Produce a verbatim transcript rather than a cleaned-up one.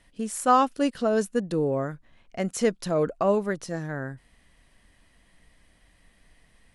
He softly closed the door and tiptoed over to her.